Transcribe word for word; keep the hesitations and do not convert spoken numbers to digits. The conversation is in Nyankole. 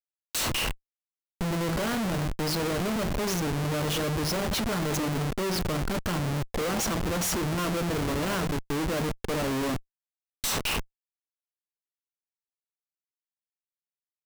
Omu Uganda eizooba ry'abakozi nibarijwaguriza kibanza mu kwezi kwa kataano kubaasa kubasiima ahabw'emirimo yaabo ei barikukora yoona.